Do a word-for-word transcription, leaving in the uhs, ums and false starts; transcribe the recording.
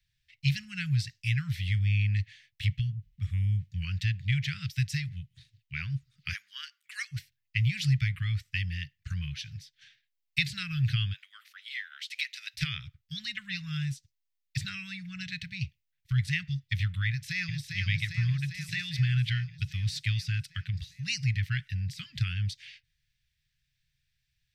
Even when I was interviewing people who wanted new jobs, they'd say, well, I want growth. And usually by growth, they meant promotions. It's not uncommon to work for years to get to the top, only to realize it's not all you wanted it to be. For example, if you're great at sales, sales you may get promoted sales, to sales, sales manager, sales, but those skill sets are completely different and sometimes